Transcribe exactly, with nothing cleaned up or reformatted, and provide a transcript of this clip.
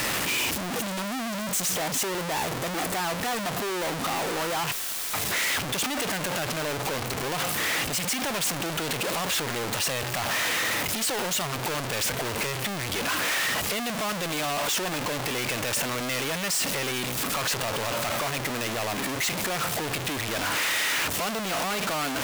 niin on itsestään selvää, että tämä on täynnä pullonkauloja. Mutta jos mietitään tätä, että meillä on ollut konttipula, niin sit sitä vastaan tuntuu jotenkin absurdilta se, että iso osa konteista kulkee tyhjinä. Ennen pandemiaa Suomen konttiliikenteestä noin neljännes, eli kaksisataatuhatta kaksikymmentä jalan yksikköä kulki tyhjänä. Pandemian aikaan